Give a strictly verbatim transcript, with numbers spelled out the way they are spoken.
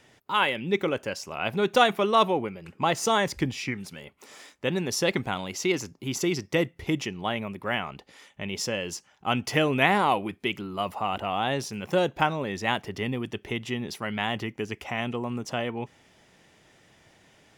I am Nikola Tesla. I have no time for love or women. My science consumes me. Then in the second panel, he sees a, he sees a dead pigeon laying on the ground, and he says, until now, with big love heart eyes. And the third panel is out to dinner with the pigeon. It's romantic. There's a candle on the table.